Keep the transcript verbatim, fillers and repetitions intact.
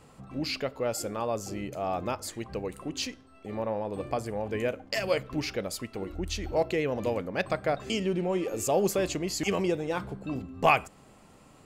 puška koja se nalazi a, na Sweetovoj kući. I moramo malo da pazimo ovdje jer evo je puška na Sweetovoj kući. Ok, imamo dovoljno metaka. I ljudi moji, za ovu sljedeću misiju imam jedan jako cool bug.